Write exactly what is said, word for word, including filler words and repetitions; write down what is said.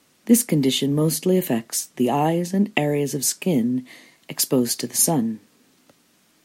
This condition mostly affects the eyes and areas of skin exposed to the sun.